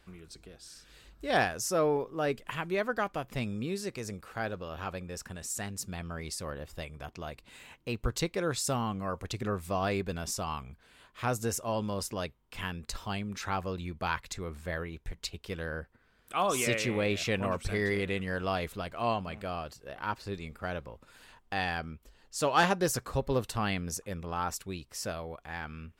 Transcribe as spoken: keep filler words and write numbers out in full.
It's a guess. Yeah, so like, have you ever got that thing? Music is incredible at having this kind of sense memory sort of thing, that like a particular song or a particular vibe in a song has this almost like can time travel you back to a very particular oh, yeah, situation yeah, yeah, yeah. or period yeah. in your life. Like, oh my God, absolutely incredible. Um, so I had this a couple of times in the last week. So um,